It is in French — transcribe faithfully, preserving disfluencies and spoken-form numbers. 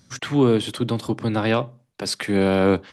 Surtout, heu, ce truc d'entrepreneuriat parce que, heu